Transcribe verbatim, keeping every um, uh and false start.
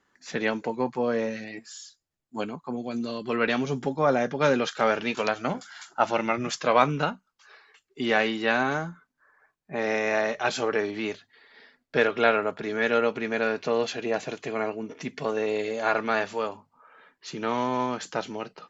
Sería un poco, pues, bueno, como cuando volveríamos un poco a la época de los cavernícolas, ¿no? A formar nuestra banda y ahí ya eh, a sobrevivir. Pero claro, lo primero, lo primero de todo sería hacerte con algún tipo de arma de fuego. Si no, estás muerto.